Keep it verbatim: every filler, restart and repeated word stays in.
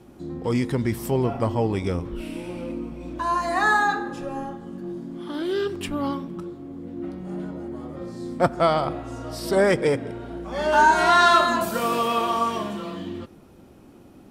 or you can be full of the Holy Ghost. I am drunk. I am drunk. Say it. I am drunk.